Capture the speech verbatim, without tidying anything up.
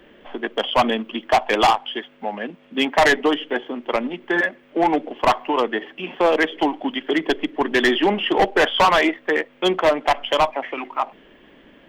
de persoane implicate la acest moment, din care doisprezece sunt rănite, unul cu fractură deschisă, restul cu diferite tipuri de leziuni și o persoană este încă încarcerată să lucreze.